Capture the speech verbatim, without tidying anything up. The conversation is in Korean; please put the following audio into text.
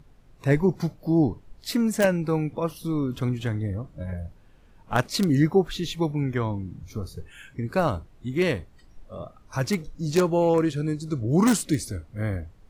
대구 북구 침산동 버스 정류장이에요. 예. 아침 일곱 시 십오 분경 주었어요. 그러니까 이게 어, 아직 잊어버리셨는지도 모를 수도 있어요. 예.